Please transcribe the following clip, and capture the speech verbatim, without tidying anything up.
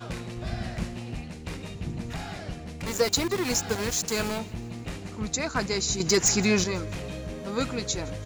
Ты зачем перелистываешь тему? Включай ходячий детский режим. Выключи.